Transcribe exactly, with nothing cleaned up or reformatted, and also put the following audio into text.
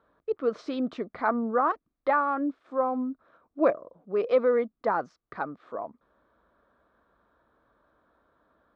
It will seem to come right down from, well, wherever it does come from.